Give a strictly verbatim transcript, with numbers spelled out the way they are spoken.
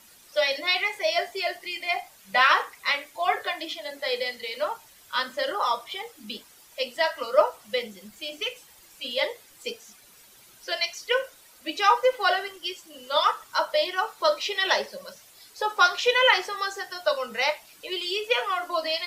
So ಎನ್ಹೈಡ್ರಸ್ A L C L three ಇದೆ, dark and cold condition ಅಂತ ಇದೆ ಅಂದ್ರೆ ಏನು? Answer option B, ಹೆಕ್ಸಾಕ್ಲೋರೋ benzene C six C L six. So next, which of the following is not a pair of functional isomers? So functional isomers ಅಂತ ತಗೊಂಡ್ರೆ ನೀವು ಇಲ್ಲಿ ಈಸಿಯಾಗಿ ನೋಡ್ಬೋದು ಏನಂತ